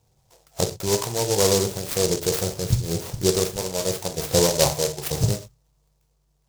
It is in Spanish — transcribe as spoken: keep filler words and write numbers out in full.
Actuó como abogado defensor de Joseph Smith y otros mormones cuando estaban bajo acusación.